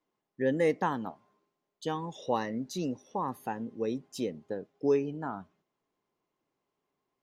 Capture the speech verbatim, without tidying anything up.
人类大脑将环境化繁为简的归纳